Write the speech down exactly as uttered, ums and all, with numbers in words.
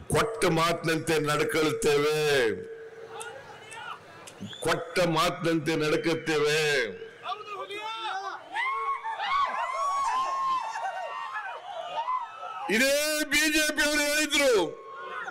ಕೊಟ್ಟ ಮಾತಿನಂತೆ ನಡ್ಕೊಳ್ತೇವೆ ಕೊಟ್ಟ ಮಾತಿನಂತೆ ನಡ್ಕೊಳ್ತೇವೆ ಇದೇ ಬಿಜೆಪಿ ಅವರು ಹೇಳಿದ್ರು